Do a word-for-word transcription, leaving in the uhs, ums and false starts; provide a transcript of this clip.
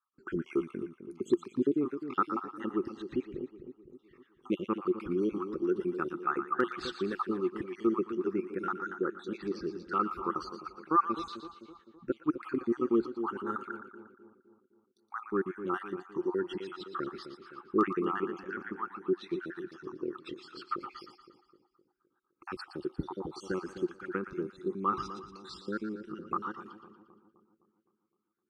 Communion is experience of God and with His people. We not only commune with the living God by grace, we not only commune with the living God by what Jesus has done for us on the cross, but we commune with one another. We're united to the Lord Jesus Christ. We're united to everyone who is united to the Lord Jesus Christ. That's what Paul says to the Corinthians, we must discern the body.